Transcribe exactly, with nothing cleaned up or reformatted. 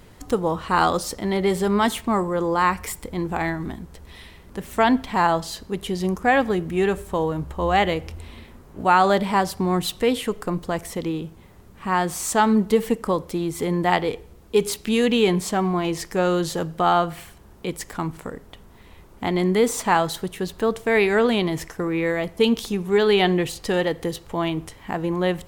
house, and it is a much more relaxed environment. The front house, which is incredibly beautiful and poetic, while it has more spatial complexity, has some difficulties in that it, its beauty in some ways goes above its comfort. And in this house, which was built very early in his career, I think he really understood at this point, having lived